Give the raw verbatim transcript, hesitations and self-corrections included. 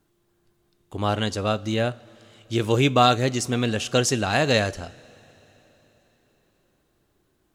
کمار نے جواب دیا، یہ وہی باغ ہے جس میں میں لشکر سے لایا گیا تھا۔